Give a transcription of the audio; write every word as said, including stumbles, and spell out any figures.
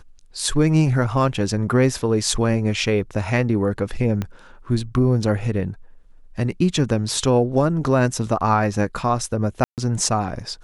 swinging her haunches and gracefully swaying a shape the handiwork of him whose boons are hidden, and each of them stole one glance of the eyes that cost them a thousand sighs.